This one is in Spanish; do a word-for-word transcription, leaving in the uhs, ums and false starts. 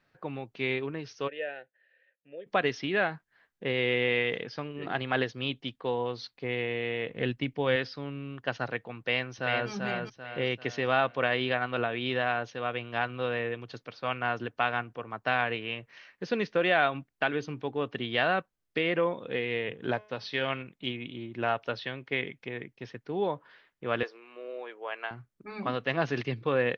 como que una historia muy parecida. Eh, son Sí. animales míticos, que el tipo es un cazarrecompensas, Ujú. eh, que se va por ahí ganando la vida, se va vengando de, de muchas personas, le pagan por matar y es una historia un- tal vez un poco trillada, pero eh, la actuación y, y la adaptación que, que, que se tuvo igual es muy buena. Mm. Cuando tengas el tiempo de